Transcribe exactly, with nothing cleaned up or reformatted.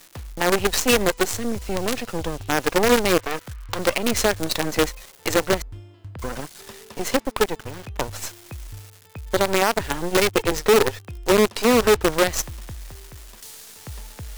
Now we have seen that the semi-theological dogma that all labour, under any circumstances, is a blessed order, is hypocritical and false. But on the other hand, labour is good, when due hope of rest